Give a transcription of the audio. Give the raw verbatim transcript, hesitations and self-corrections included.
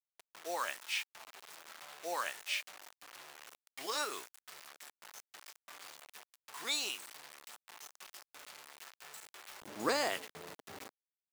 orange, orange, blue, green, red,